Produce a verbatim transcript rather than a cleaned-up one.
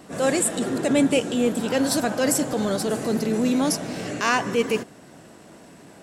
Y justamente identificando esos factores es como nosotros contribuimos a detectar